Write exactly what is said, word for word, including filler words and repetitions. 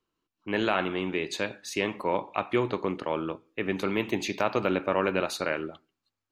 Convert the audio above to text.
Nell'anime, invece, Hsien-Ko ha più autocontrollo, eventualmente incitato dalle parole della sorella.